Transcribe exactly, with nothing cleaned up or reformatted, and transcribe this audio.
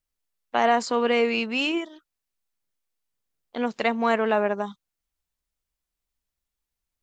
Para sobrevivir, en los tres muero, la verdad.